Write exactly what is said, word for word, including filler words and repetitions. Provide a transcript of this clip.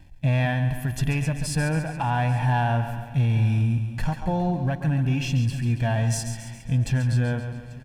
And for today's episode, I have a couple recommendations for you guys in terms of